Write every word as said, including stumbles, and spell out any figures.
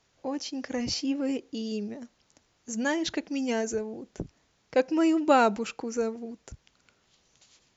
Очень красивое имя. Знаешь, как меня зовут? Как мою бабушку зовут.